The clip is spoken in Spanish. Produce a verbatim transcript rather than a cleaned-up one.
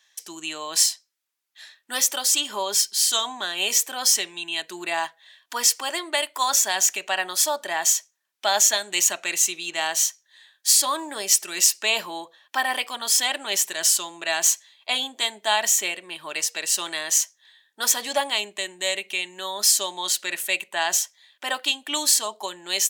estudios. Nuestros hijos son maestros en miniatura, pues pueden ver cosas que para nosotras pasan desapercibidas. Son nuestro espejo para reconocer nuestras sombras e intentar ser mejores personas. Nos ayudan a entender que no somos perfectas, pero que incluso con nuestra